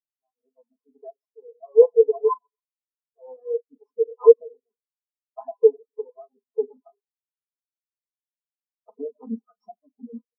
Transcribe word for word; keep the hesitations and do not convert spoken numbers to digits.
når man siger dansk, og overført over de forskellige afdelinger, og have fokus på, hvad vi skal gøre. Og det er for eksempel